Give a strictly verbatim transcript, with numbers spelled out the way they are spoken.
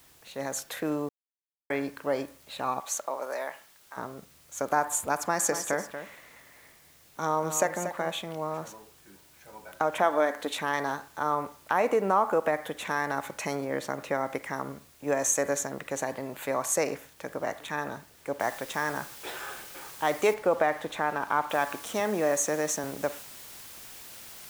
She has two very great shops over there. Um, so that's that's my sister. My sister. Um, um, second, second question was, travel to, travel back. I'll travel back to China. Um, I did not go back to China for ten years until I became U S citizen because I didn't feel safe to go back to China. Go back to China. I did go back to China after I became U S citizen. The